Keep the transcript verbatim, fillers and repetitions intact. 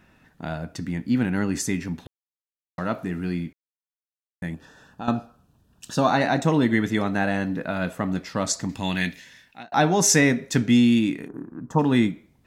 uh, to be an, even an early stage employee startup. They really thing. Um, so I, I totally agree with you on that end uh, from the trust component. I, I will say, to be totally